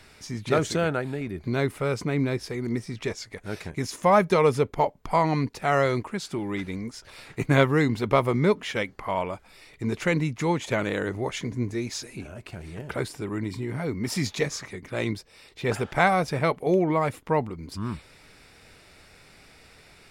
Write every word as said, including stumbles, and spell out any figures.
Missus Jessica. No surname needed. No first name, no second. Missus Jessica. Okay. It's five dollars a pop palm, tarot and crystal readings in her rooms above a milkshake parlour in the trendy Georgetown area of Washington, D C Okay, yeah. Close to the Rooney's new home. Missus Jessica claims she has the power to help all life problems. Mm.